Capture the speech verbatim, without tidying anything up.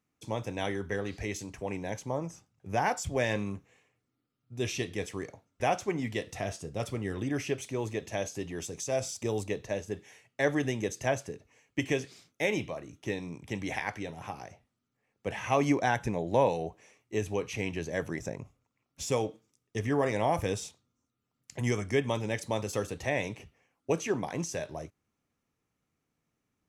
month and now you're barely pacing twenty next month, that's when the shit gets real. That's when you get tested. That's when your leadership skills get tested, your success skills get tested, everything gets tested, because anybody can can be happy on a high, but how you act in a low is what changes everything. So if you're running an office and you have a good month, the next month it starts to tank, what's your mindset like?